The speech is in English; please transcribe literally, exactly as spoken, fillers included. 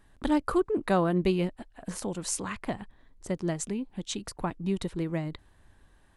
But I couldn't go and be a, a sort of slacker, said Leslie, her cheeks quite beautifully red.